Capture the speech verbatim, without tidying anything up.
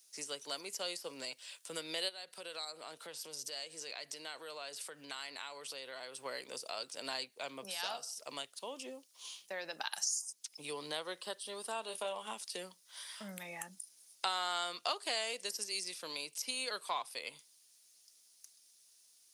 He's like, let me tell you something. From the minute I put it on on Christmas Day, he's like, I did not realize for nine hours later I was wearing those Uggs, and I, I'm obsessed. Yep. I'm like, told you. They're the best. You'll never catch me without it if I don't have to. Oh, my God. Um. Okay, this is easy for me. Tea or coffee?